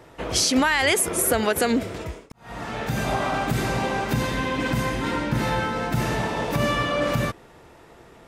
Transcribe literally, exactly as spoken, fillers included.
și mai ales să învățăm.